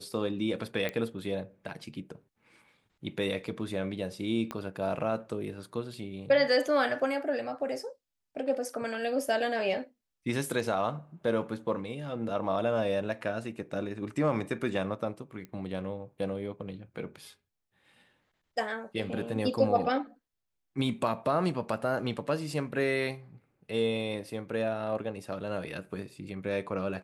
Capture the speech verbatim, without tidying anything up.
todo el día, pues pedía que los pusieran, estaba chiquito. Y pedía que pusieran villancicos a cada rato y esas cosas y Pero entonces tu mamá no ponía problema por eso, porque pues como no le gustaba la Navidad. sí se estresaba, pero pues por mí and- armaba la Navidad en la casa y qué tal es. Últimamente pues ya no tanto porque como ya no, ya no vivo con ella, pero pues Ah, ok. siempre he tenido ¿Y tu como papá? mi papá, mi papá, ta- mi papá sí siempre, eh, siempre ha organizado la Navidad, pues sí siempre ha decorado la